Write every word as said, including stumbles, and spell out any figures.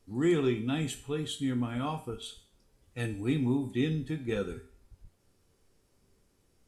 really nice place near my office, and we moved in together.